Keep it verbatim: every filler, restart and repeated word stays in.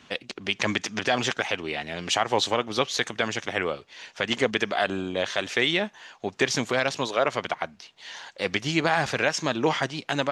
كان بت- بتعمل شكل حلو يعني، انا مش عارف اوصفها لك بالظبط، بس هي كانت بتعمل شكل حلو قوي. فدي كانت بتبقى الخلفيه، وبترسم فيها رسمه صغيره فبتعدي. بتيجي بقى في الرسمه اللوحه دي، انا